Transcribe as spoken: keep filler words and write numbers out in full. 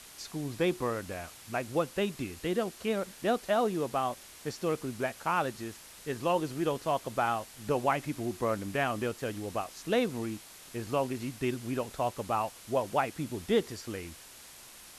schools they burned down, like what they did. They don't care. They'll tell you about historically black colleges as long as we don't talk about the white people who burned them down. They'll tell you about slavery as long as you, they, we don't talk about what white people did to slaves.